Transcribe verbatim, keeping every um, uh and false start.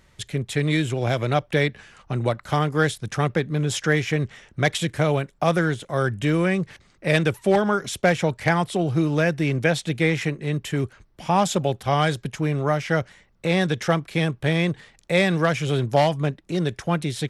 Continues. We'll have an update on what Congress, the Trump administration, Mexico, and others are doing. And the former special counsel who led the investigation into possible ties between Russia and the Trump campaign and Russia's involvement in the twenty sixteen